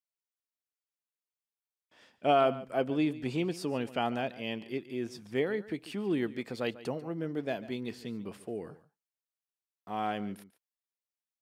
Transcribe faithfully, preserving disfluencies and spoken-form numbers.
Uh, I believe Behemoth's the one who found that, and it is very peculiar because I don't remember that being a thing before. I'm